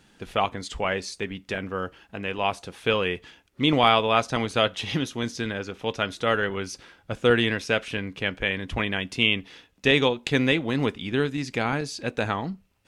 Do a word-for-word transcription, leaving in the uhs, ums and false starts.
the Falcons twice. They beat Denver, and they lost to Philly. Meanwhile, the last time we saw Jameis Winston as a full-time starter, it was a thirty interception campaign in twenty nineteen. Daigle, can they win with either of these guys at the helm?